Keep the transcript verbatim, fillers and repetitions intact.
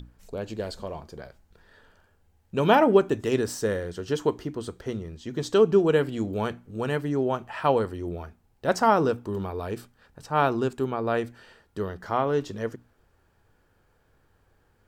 Glad you guys caught on to that. No matter what the data says or just what people's opinions, you can still do whatever you want, whenever you want, however you want. That's how I lived through my life. That's how I lived through my life during college and every.